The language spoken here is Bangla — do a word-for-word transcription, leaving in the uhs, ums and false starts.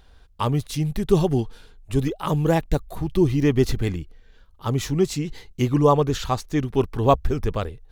আমি চিন্তিত হব যদি আমরা একটা খুঁতো হীরে বেছে ফেলি। আমি শুনেছি এগুলো আমাদের স্বাস্থ্যের উপর প্রভাব ফেলতে পারে।